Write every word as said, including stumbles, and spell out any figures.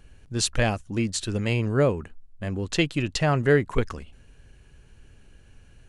This path leads to the main road and will take you to town very quickly.